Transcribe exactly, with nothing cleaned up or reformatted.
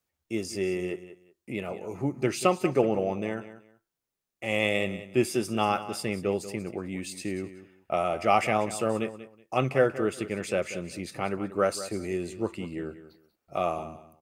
Is it, you know, who, there's something going on there. And this is not the same Bills team that we're used to. Uh, Josh Allen's throwing it uncharacteristic interceptions. He's kind of regressed to his rookie year. Um,